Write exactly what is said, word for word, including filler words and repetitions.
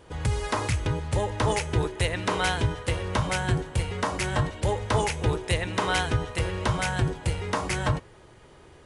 Oh oh oh tema, tema, tema. Oh oh oh tema, tema, tema.